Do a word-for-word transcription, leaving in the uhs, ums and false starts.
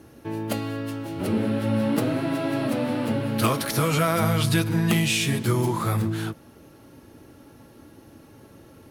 Тот, кто жаждет нищий духом,